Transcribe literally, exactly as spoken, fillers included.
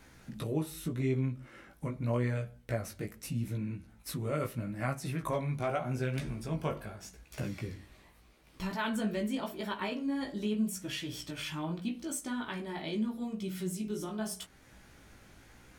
Trost zu geben und neue Perspektiven zu eröffnen. Herzlich willkommen, Pater Anselm, in unserem Podcast. Danke. Pater Anselm, wenn Sie auf Ihre eigene Lebensgeschichte schauen, gibt es da eine Erinnerung, die für Sie besonders